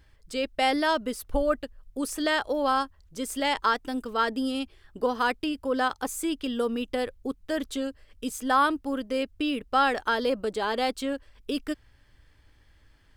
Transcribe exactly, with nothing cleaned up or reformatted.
जे पैह्‌ला बिसफोट उसलै होआ जिसलै आतंकवादियें गुवाहाटी कोला अस्सी किलोमीटर उत्तर च इस्लामपुर दे भीड़भाड़ आह्‌ले बजारै च इक